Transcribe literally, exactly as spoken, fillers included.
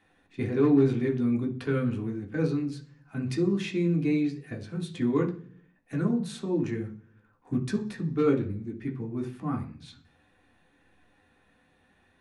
She had always lived on good terms with the peasants until she engaged as her steward an old soldier who took to burdening the people with fines.